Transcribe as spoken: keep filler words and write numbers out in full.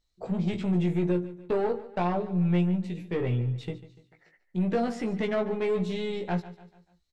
com um ritmo de vida totalmente diferente. Então, assim, tem algo meio de